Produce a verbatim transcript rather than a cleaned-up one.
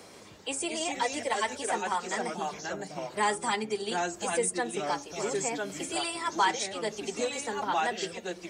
इसीलिए अधिक राहत की संभावना नहीं। राजधानी दिल्ली इस सिस्टम से काफी दूर है, इसीलिए यहाँ बारिश की गतिविधियों की संभावना बेहद